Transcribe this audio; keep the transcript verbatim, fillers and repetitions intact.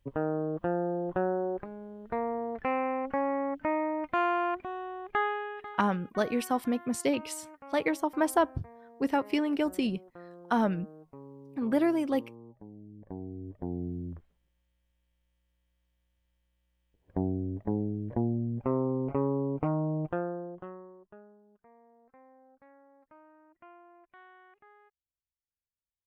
Um, let yourself make mistakes. Let yourself mess up without feeling guilty. Um, and literally, like,